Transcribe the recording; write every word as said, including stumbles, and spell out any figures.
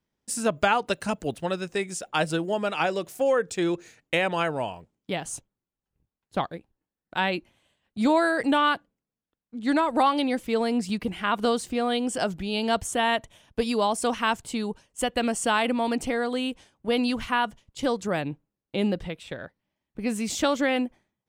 This is about the couple. It's one of the things, as a woman, I look forward to. Am I wrong? Yes. Sorry. I. You're not... You're not wrong in your feelings. You can have those feelings of being upset, but you also have to set them aside momentarily when you have children in the picture. Because these children,